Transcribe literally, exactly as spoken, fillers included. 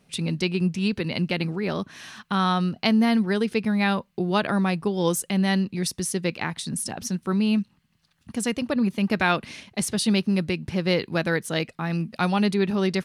and digging deep and, and getting real. Um, and then really figuring out what are my goals and then your specific action steps. And for me, because I think when we think about, especially making a big pivot, whether it's like, I'm, I want to do a totally different